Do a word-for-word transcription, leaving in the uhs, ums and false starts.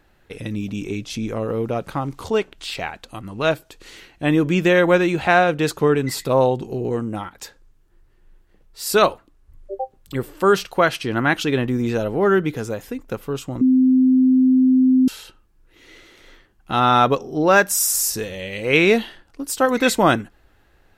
N E D H E R O dot com. Click chat on the left, and you'll be there whether you have Discord installed or not. So, your first question, I'm actually going to do these out of order because I think the first one... Uh, but let's say... Let's start with this one.